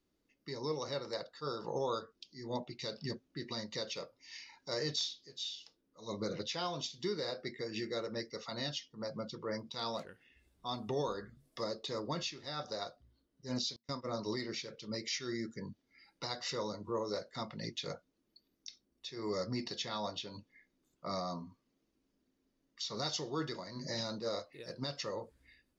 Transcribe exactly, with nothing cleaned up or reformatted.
be a little ahead of that curve, or you won't be you'll be playing catch up. Uh, it's it's a little bit of a challenge to do that because you've got to make the financial commitment to bring talent sure. on board. But uh, once you have that, then it's incumbent on the leadership to make sure you can backfill and grow that company to to uh, meet the challenge. And um, so that's what we're doing. And uh, yeah. at Metro,